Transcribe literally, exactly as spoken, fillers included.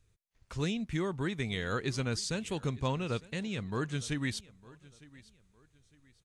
Clean, pure breathing air is an essential component of any emergency response.